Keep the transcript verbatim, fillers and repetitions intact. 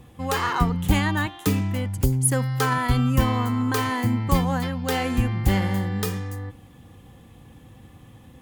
Wow, can I keep it so fine? You're mine, boy, where you been?